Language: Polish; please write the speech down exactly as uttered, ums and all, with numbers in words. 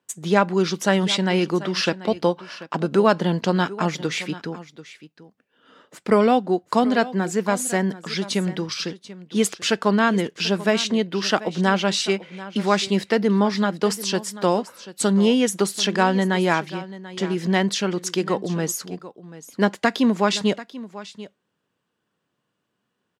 Diabły rzucają się na jego duszę po to, aby była dręczona aż do świtu. W prologu Konrad nazywa sen życiem duszy. Jest przekonany, że we śnie dusza obnaża się i właśnie wtedy można dostrzec to, co nie jest dostrzegalne na jawie, czyli wnętrze ludzkiego umysłu. Nad takim właśnie